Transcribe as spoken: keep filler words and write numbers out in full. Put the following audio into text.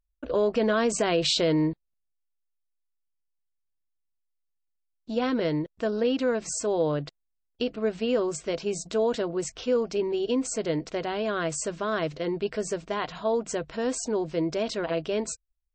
organization. Yaman, the leader of Sword. It reveals that his daughter was killed in the incident that A I survived and because of that holds a personal vendetta against